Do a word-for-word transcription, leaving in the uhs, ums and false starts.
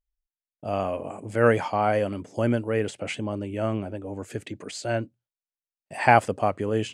uh, very high unemployment rate, especially among the young, I think over fifty percent, half the population